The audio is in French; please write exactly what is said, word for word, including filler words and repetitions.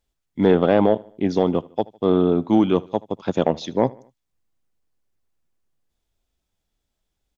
Mais vraiment, ils ont leur propre euh, goût, leur propre préférence, tu vois.